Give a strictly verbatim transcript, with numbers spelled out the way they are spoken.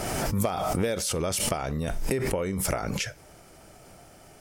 va verso la Spagna e poi in Francia.